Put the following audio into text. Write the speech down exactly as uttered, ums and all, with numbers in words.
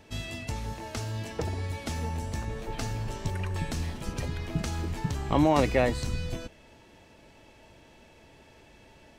I'm on it, guys.